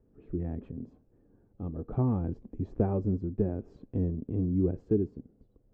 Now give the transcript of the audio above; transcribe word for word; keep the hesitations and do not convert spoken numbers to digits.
reactions um, or caused these thousands of deaths in, in U S citizens.